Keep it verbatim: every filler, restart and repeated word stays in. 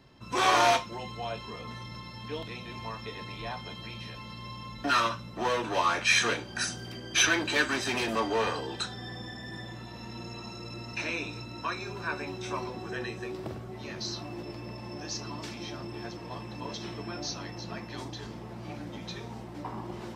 Worldwide growth. Build a new market in the Yapmen region. No, worldwide shrinks. Shrink everything in the world. Hey, are you having trouble with anything? Yes. This coffee shop has blocked most of the websites I go to, even YouTube.